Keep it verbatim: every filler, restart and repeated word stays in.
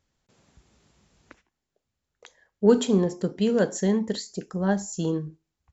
очень наступила центр стекла син